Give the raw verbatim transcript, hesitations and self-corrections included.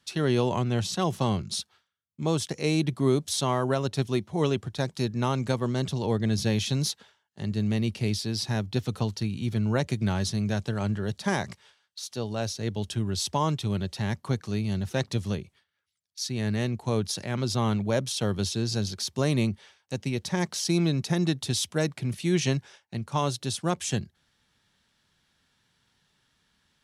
material on their cell phones. Most aid groups are relatively poorly protected non-governmental organizations and in many cases have difficulty even recognizing that they're under attack, still less able to respond to an attack quickly and effectively. C N N quotes Amazon Web Services as explaining that the attacks seem intended to spread confusion and cause disruption.